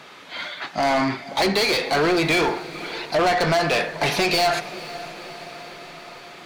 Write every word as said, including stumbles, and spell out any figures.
Um, I dig it. I really do. I recommend it. I think after